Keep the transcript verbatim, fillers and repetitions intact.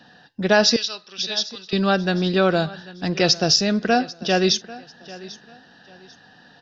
Gràcies al procés continuat de millora en què està sempre, ja disposem